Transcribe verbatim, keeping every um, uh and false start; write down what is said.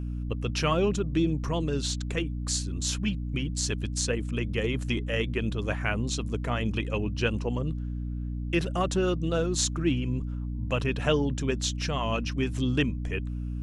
but the child had been promised cakes and sweetmeats if it safely gave the egg into the hands of the kindly old gentleman. It uttered no scream, but it held to its charge with limpet